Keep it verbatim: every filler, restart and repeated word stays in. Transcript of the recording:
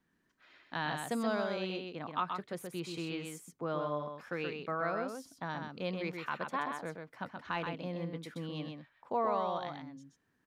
Uh, similarly, you know, octopus species will create burrows um, in reef habitats, sort of hiding in between coral and